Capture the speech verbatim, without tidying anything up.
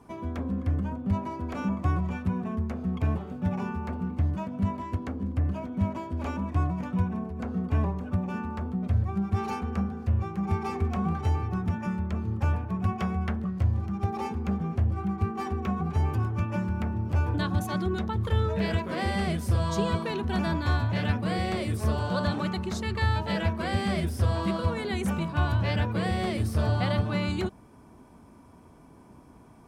Na roça do meu patrão era coelho só, tinha coelho pra danar, era coelho só. Toda moita que chegava era coelho só, ficou ele a espirrar, era coelho só, era coelho.